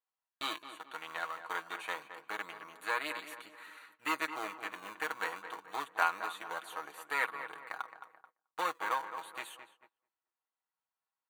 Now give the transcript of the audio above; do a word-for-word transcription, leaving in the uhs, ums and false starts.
E, sottolineava ancora il docente, per minimizzare i rischi, deve compiere l'intervento voltandosi verso l'esterno del campo. Poi però lo stesso